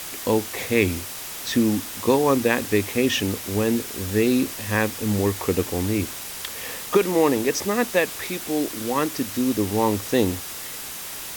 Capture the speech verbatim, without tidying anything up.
okay to go on that vacation when they have a more critical need. Good morning. It's not that people want to do the wrong thing.